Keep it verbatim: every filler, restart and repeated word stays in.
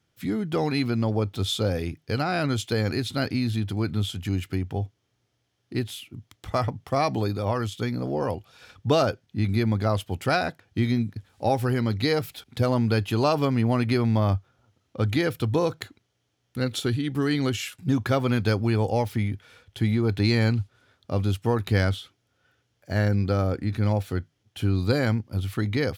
if you don't even know what to say, and I understand it's not easy to witness to Jewish people. It's pro- probably the hardest thing in the world. But you can give him a gospel tract. You can offer him a gift. Tell him that you love him. You want to give him a, a gift, a book. That's the Hebrew English New Covenant that we'll offer you, to you at the end of this broadcast. And uh, you can offer it to them as a free gift.